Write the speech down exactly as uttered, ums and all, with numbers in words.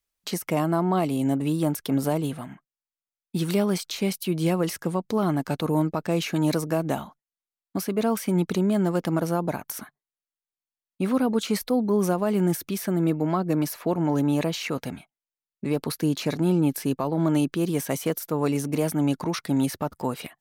космической аномалией над Виенским заливом, являлась частью дьявольского плана, который он пока еще не разгадал, но собирался непременно в этом разобраться. Его рабочий стол был завален исписанными бумагами с формулами и расчетами. Две пустые чернильницы и поломанные перья соседствовали с грязными кружками из-под кофе.